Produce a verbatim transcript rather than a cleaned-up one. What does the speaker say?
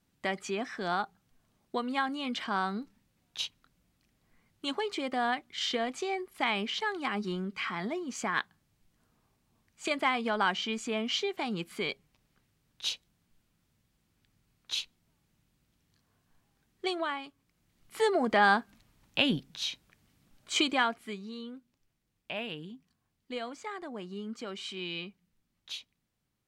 的结合，我们要念成 ch。 你会觉得舌尖在上牙龈弹了一下。现在由老师先示范一次 ch ch。 另外，字母的 h 去掉子音 a， 留下的尾音就是 ch